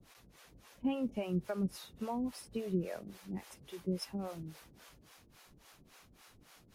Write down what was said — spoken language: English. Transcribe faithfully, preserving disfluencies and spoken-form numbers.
painting from a small studio next to this home.